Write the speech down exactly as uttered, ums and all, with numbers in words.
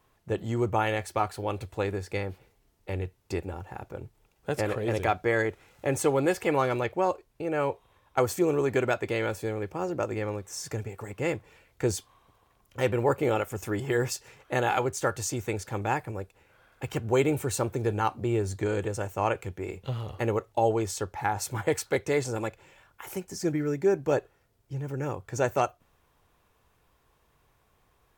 that you would buy an Xbox One to play this game, and it did not happen. That's and crazy. It, and it got buried. And so when this came along, I'm like, well, you know, I was feeling really good about the game. I was feeling really positive about the game. I'm like, this is going to be a great game. Because I had been working on it for three years, and I would start to see things come back. I'm like, I kept waiting for something to not be as good as I thought it could be. Uh-huh. And it would always surpass my expectations. I'm like, I think this is going to be really good, but you never know. Because I thought,